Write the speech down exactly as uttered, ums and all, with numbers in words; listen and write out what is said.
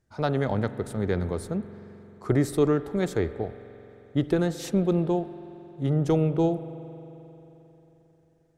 하나님의 언약 백성이 되는 것은 그리스도를 통해서이고, 이때는 신분도 인종도